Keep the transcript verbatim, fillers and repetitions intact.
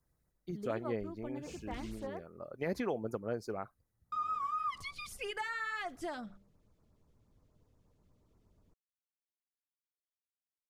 一转眼已经十一年了。你还记得我们怎么认识吧 ？Did you see that?